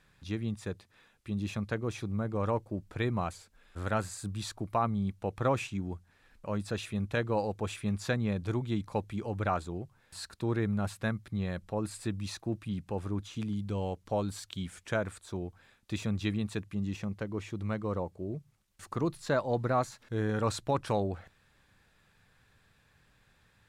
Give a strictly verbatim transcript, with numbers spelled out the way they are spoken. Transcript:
dziewięćset pięćdziesiątego siódmego roku prymas wraz z biskupami poprosił Ojca Świętego o poświęcenie drugiej kopii obrazu, z którym następnie polscy biskupi powrócili do Polski w czerwcu tysiąc dziewięćset pięćdziesiątego siódmego roku. Wkrótce obraz rozpoczął